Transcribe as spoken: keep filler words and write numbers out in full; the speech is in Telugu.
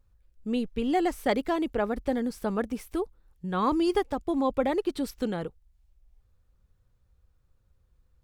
మీ పిల్లల సరికాని ప్రవర్తనను సమర్థిస్తూ నా మీద తప్పు మోపడానికి చూస్తున్నారు.